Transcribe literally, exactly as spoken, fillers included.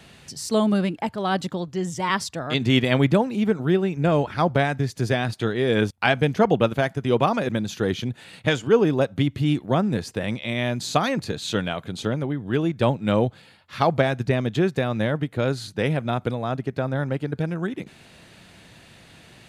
slow-moving ecological disaster. Indeed, and we don't even really know how bad this disaster is. I've been troubled by the fact that the Obama administration has really let B P run this thing, and scientists are now concerned that we really don't know how bad the damage is down there because they have not been allowed to get down there and make independent reading.